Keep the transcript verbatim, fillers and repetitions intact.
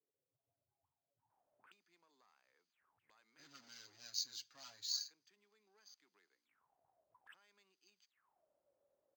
Keep him alive by measuring Every man has his price. By continuing rescue breathing, timing each